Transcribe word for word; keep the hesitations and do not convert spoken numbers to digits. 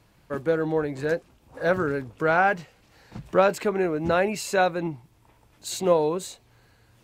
our better mornings ever. Brad, Brad's coming in with ninety-seven snows.